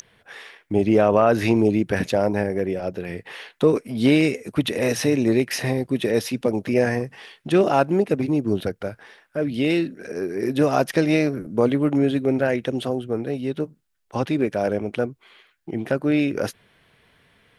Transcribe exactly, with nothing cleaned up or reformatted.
मेरी आवाज ही मेरी पहचान है अगर याद रहे। तो ये कुछ ऐसे लिरिक्स हैं, कुछ ऐसी पंक्तियां हैं जो आदमी कभी नहीं भूल सकता। अब ये अ, जो आजकल ये बॉलीवुड म्यूजिक बन रहा है, आइटम सॉन्ग्स बन रहे हैं, ये तो बहुत ही बेकार है। मतलब इनका कोई